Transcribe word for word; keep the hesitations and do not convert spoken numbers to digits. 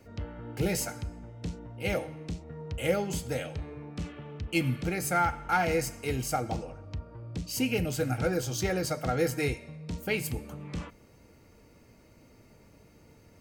CLESA, E O, EOSDEO, Empresa A E S El Salvador. Síguenos en las redes sociales a través de Facebook,